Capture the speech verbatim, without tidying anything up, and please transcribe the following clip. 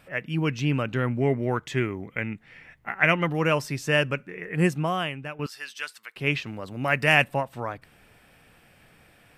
at Iwo Jima during World War Two. And I don't remember what else he said, but in his mind, that was his justification was, well, my dad fought for Riker.